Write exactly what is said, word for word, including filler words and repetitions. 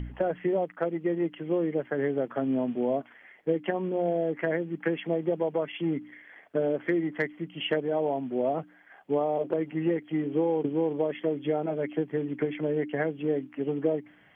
تأثیرات کاریگری که زوی را سر هزا کامیان بوا کم که هزی پیشمایده باباشی فیری تکتیکی شریعوان بوا و درگیری که زور زور باشه و جانه دکت هزی پیشمایده که هر جیه رزگار